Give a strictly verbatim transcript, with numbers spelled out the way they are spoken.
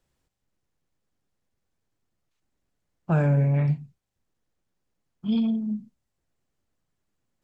헐. 음.